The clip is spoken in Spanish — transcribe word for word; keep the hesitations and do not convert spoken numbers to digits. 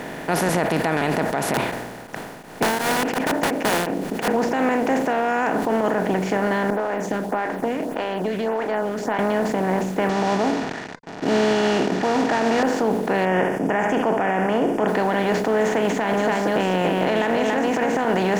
No sé si a ti también te pase. Fíjate que, que justamente estaba como reflexionando esa parte. Eh, yo llevo ya dos años en este modo y fue un cambio súper drástico para mí porque bueno, yo estuve seis años, años eh, en la misma empresa donde yo